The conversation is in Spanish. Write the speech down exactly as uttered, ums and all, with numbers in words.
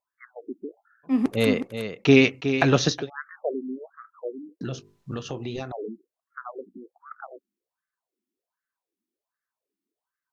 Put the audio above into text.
Ujú, ujú. Eh, que que a los estudiantes los los obligan a